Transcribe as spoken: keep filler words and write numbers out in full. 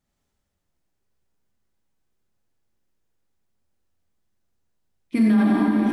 Genau.